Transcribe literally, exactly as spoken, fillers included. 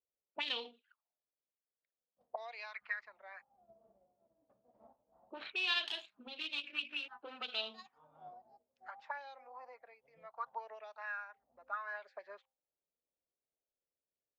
Hello. और यार क्या चल रहा है? कुछ नहीं यार, बस मूवी देख रही थी। तुम बताओ। अच्छा यार, मूवी देख रही थी। मैं खुद बोर हो रहा था यार। बताओ यार, सजेस्ट।